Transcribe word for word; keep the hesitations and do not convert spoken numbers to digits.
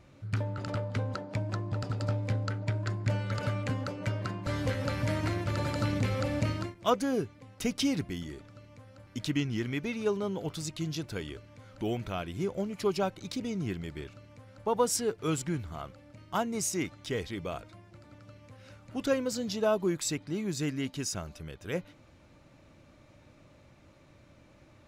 Adı Tekir Beyi. iki bin yirmi bir yılının otuz ikinci tayı. Doğum tarihi on üç Ocak iki bin yirmi bir. Babası Özgün Han, annesi Kehribar. Bu tayımızın cilago yüksekliği yüz elli iki santimetre,